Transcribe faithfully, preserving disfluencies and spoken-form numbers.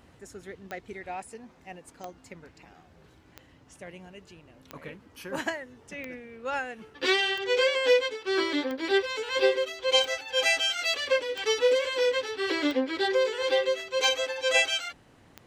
This was written by Peter Dawson, and it's called Timbertown. Starting on a G note. Right? Okay, sure. One, two, one.